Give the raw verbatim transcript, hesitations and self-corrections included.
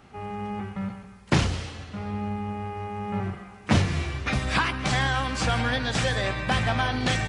Hot town, summer in the city, back of my neck.